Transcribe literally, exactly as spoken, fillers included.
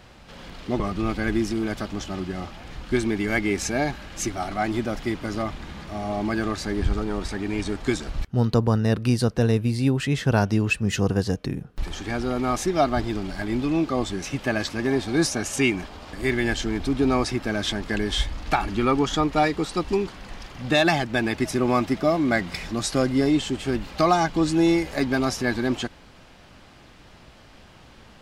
Maga a Duna Televízió, illetve most már ugye a közmédia egésze szivárványhidat képez a, a Magyarország és az anyaországi nézők között. Mondta Banner Géza televíziós és rádiós műsorvezető. És hogyha ezen a szivárványhidon elindulunk, ahhoz, hogy ez hiteles legyen, és az összes szín érvényesülni tudjon, ahhoz hitelesen kell és tárgyalagosan tájékoztatnunk, de lehet benne egy pici romantika, meg nosztalgia is, úgyhogy találkozni egyben azt jelenti, hogy nem csak